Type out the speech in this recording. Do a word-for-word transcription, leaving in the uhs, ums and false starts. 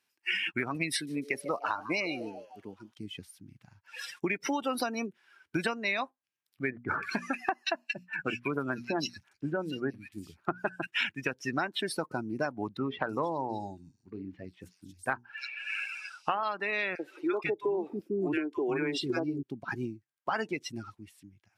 우리 황민수님께서도 아멘으로 함께 해주셨습니다. 우리 푸우전사님 늦었네요? 왜 늦어? 우리 푸우전사님 늦었네. 왜 늦은 거예요? 늦었지만 출석합니다. 모두 샬롬으로 인사해 주셨습니다. 아, 네. 이렇게 또 오늘 또 월요일 시간이 또 많이 빠르게 지나가고 있습니다.